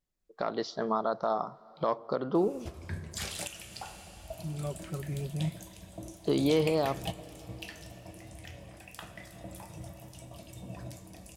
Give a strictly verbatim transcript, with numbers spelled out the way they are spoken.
इकतालीस ने मारा था। लॉक कर दूं? लॉक कर दिए। तो ये है आप